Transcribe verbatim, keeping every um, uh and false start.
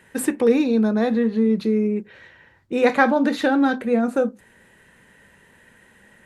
disciplina, né? De, de, de- E acabam deixando a criança